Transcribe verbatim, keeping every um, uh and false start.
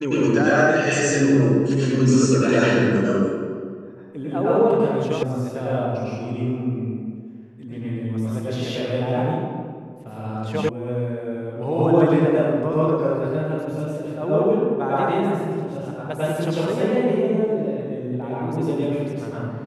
أيوه، ده بتحس إنه في فلوس رايحة منه أوي. الأول كان شخص كده مشهورين من الممثلات الشباب يعني، فاتشهر و وهو اللي بدأ الضجة اللي كانت في المسلسل في الأول، بعدين نزل في المسلسل، بس الشخصية اللي هي ال العجوزة دي مش فاكر اسمها.